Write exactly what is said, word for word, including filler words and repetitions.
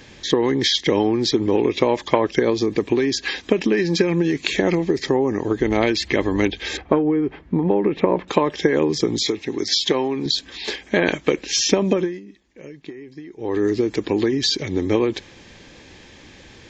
throwing stones and Molotov cocktails at the police. But, ladies and gentlemen, you can't overthrow an organized government uh, with Molotov cocktails and certainly with stones. Uh, but somebody uh, gave the order that the police and the military